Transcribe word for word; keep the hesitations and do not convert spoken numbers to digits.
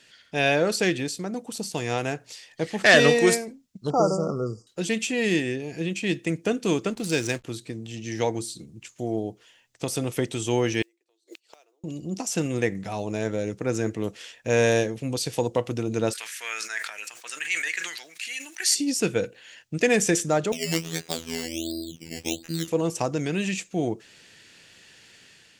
É, eu sei disso, mas não custa sonhar, né? É É, não custa, porque, não custa cara, nada mesmo. a gente, a gente tem tanto, tantos exemplos que- de, de jogos, tipo, que estão sendo feitos hoje. Não tá sendo legal, né, velho? Por exemplo, é, como você falou, o próprio The The Last of Us, né, cara? Estão fazendo remake de um jogo que não precisa, velho. Não tem necessidade alguma de fazer um jogo que foi lançado a menos de, tipo,